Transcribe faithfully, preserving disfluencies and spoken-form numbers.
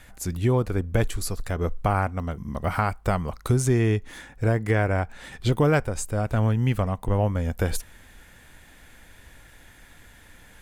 Ez egy jó, tehát egy becsúszott kb. Párna, meg, meg a háttámla közé, reggelre, és akkor leteszteltem, hogy mi van akkor, mert van mennyi teszt.